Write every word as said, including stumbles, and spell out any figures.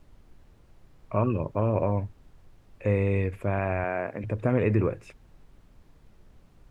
اه اه اه إيه، فانت بتعمل ايه دلوقتي؟